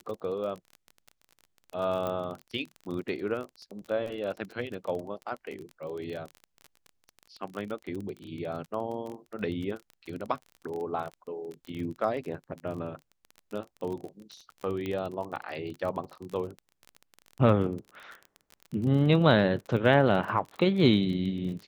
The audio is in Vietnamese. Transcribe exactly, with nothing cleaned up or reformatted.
có cỡ uh, chiếc mười triệu đó, xong cái uh, thêm thuế nữa còn có tám triệu rồi. Uh, xong rồi nó kiểu bị uh, nó nó đi á, kiểu nó bắt đồ làm đồ nhiều cái kìa, thành ra là đó, tôi cũng hơi uh, lo ngại cho bản thân tôi. Ừ. Nhưng mà thực ra là học cái gì